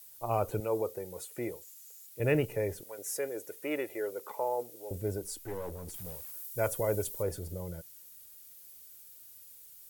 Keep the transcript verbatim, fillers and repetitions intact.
uh, to know what they must feel. In any case, when sin is defeated here, the calm will visit Spira once more. That's why this place is known as